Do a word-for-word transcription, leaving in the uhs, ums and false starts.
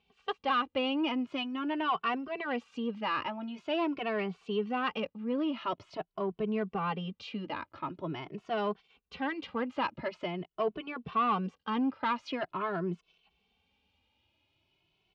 stopping and saying, no, no, no, I'm going to receive that. And when you say I'm going to receive that, it really helps to open your body to that compliment. And so turn towards that person, open your palms, uncross your arms,